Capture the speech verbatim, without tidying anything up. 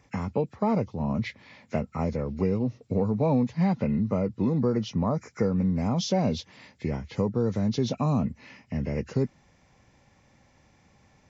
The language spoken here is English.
Apple product launch that either will or won't happen, but Bloomberg's Mark Gurman now says the October event is on and that it could